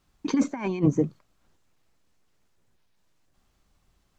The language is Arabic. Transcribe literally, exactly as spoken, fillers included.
لسه هينزل.